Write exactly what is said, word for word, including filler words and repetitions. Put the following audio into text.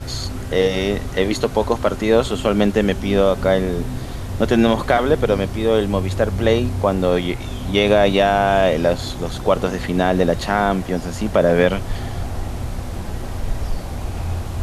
Eh, he visto pocos partidos, usualmente me pido acá el... No tenemos cable, pero me pido el Movistar Play cuando llega ya los, los cuartos de final de la Champions, así, para ver